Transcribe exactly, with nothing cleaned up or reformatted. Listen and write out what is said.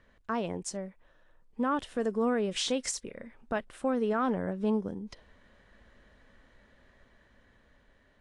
I answer, not for the glory of Shakespeare, but for the honor of England.